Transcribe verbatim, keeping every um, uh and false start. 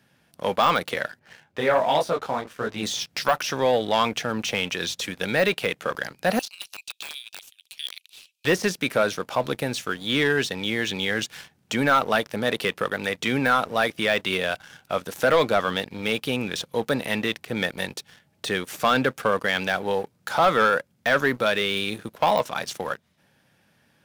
Obamacare. They are also calling for these structural long-term changes to the Medicaid program. That has nothing to do with it. This is because Republicans for years and years and years do not like the Medicaid program. They do not like the idea of the federal government making this open-ended commitment to fund a program that will cover everybody who qualifies for it.